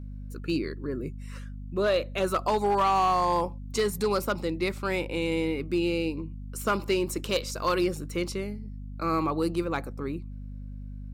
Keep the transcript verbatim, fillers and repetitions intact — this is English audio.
disappeared, really. But as an overall, just doing something different and being something to catch the audience attention, um, I would give it like a three.